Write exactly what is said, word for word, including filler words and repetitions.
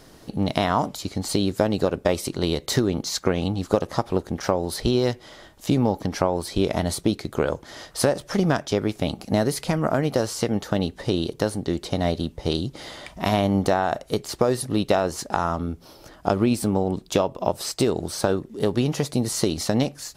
out, you can see you've only got a basically a two inch screen. You've got a couple of controls here, a few more controls here, and a speaker grill. So that's pretty much everything. Now this camera only does seven twenty p, it doesn't do ten eighty p, and uh, it supposedly does um, a reasonable job of stills, so it'll be interesting to see. So next